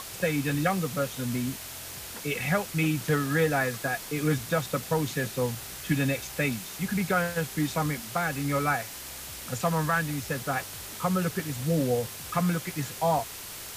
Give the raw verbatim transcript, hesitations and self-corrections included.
stage and the younger version of me, it helped me to realize that it was just a process of to the next stage. You could be going through something bad in your life and someone randomly says like, come and look at this wall, or come and look at this art.